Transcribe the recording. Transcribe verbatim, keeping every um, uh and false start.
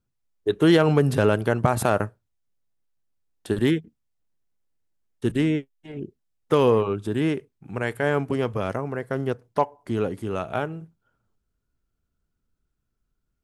Itu yang menjalankan pasar. Jadi jadi betul. Jadi mereka yang punya barang, mereka nyetok gila-gilaan,